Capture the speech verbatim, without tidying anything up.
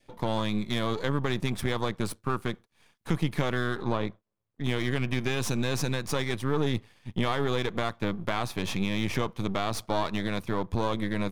calling, you know, everybody thinks we have like this perfect cookie cutter, like, you know, you're going to do this and this. And it's like, it's really, you know, I relate it back to bass fishing. You know, you show up to the bass spot and you're going to throw a plug, you're going to